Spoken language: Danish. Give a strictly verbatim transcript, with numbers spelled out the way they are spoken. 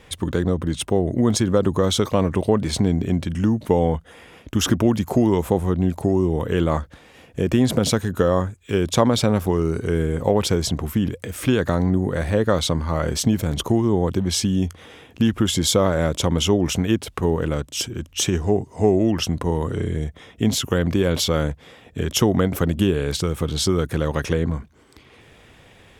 Der er ikke noget på dit sprog. Uanset hvad du gør, så render du rundt i sådan en, en loop, hvor du skal bruge de kodeord for at få et nyt kodeord, eller øh, det eneste, man så kan gøre. Øh, Thomas, han har fået øh, overtaget sin profil flere gange nu af hackere, som har sniffet hans kodeord. Det vil sige, lige pludselig så er Thomas Olsen et på, eller T H Olsen på øh, Instagram. Det er altså øh, to mænd fra Nigeria, i stedet for at der sidder og kan lave reklamer.